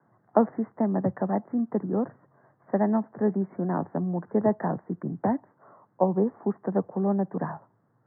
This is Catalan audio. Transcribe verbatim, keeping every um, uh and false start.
El sistema d'acabats interiors seran els tradicionals amb morter de calç i pintats o bé fusta de color natural.